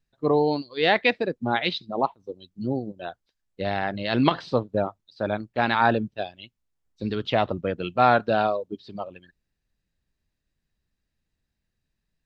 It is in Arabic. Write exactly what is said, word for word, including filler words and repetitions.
كرون، ويا كثرة ما عشنا لحظة مجنونة. يعني المقصف ده مثلا كان عالم ثاني، سندوتشات البيض الباردة وبيبسي مغلي من